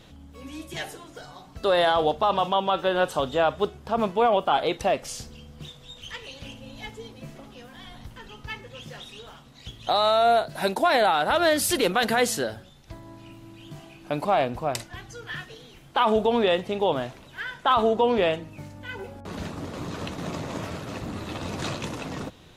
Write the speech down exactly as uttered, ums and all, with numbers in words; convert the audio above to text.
你离家出走？对啊，我爸爸妈妈跟他吵架，不，他们不让我打 Apex。啊，你你要去你朋友那，他说半个多小时啊。呃，很快啦，他们四点半开始，很快很快。他住哪里？大湖公园听过没？啊？大湖公园。